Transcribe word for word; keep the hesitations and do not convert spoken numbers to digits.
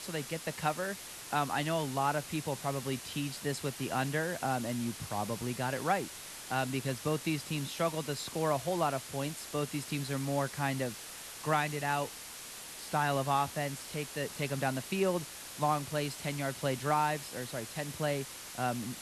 so they get the cover. Um, I know a lot of people probably teased this with the under, um, and you probably got it right. Um, because both these teams struggle to score a whole lot of points. Both these teams are more kind of grinded out style of offense, take the take them down the field, long plays, ten-yard play drives, or sorry, ten-play um,